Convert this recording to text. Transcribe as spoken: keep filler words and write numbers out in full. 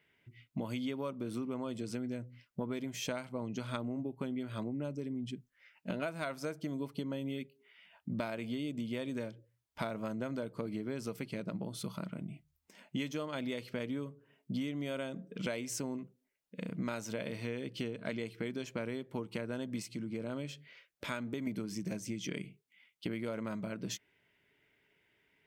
ماهی یه بار به زور به ما اجازه میدن ما بریم شهر و اونجا حموم بکنیم، بیم حموم نداریم اینجا. انقدر حرف زد که میگفت که من یک برگه دیگری در پروندم در کاگبه اضافه کردم با اون سخنرانی. یه جام علی اکبری رو گیر میارن، رئیس اون مزرعه که علی اکبری داشت برای پر کردن بیست کیلوگرمش پنبه میدوزید از یه جایی که بگه آره من برداشت.